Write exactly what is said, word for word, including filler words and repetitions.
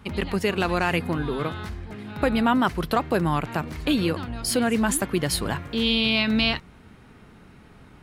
e per poter lavorare con loro. Poi mia mamma purtroppo è morta e io sono rimasta qui da sola. E me